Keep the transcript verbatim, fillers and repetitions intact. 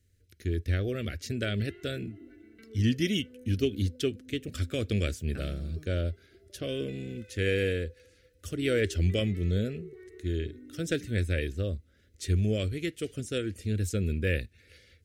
그 대학원을 마친 다음에 했던 일들이 유독 이쪽에 좀 가까웠던 것 같습니다. 그러니까 처음 제 커리어의 전반부는 그 컨설팅 회사에서 재무와 회계 쪽 컨설팅을 했었는데